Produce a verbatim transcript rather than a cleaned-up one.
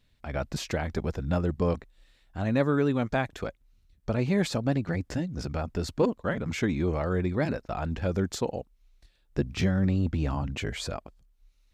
I got distracted with another book, and I never really went back to it. But I hear so many great things about this book, right? I'm sure you've already read it, The Untethered Soul, The Journey Beyond Yourself.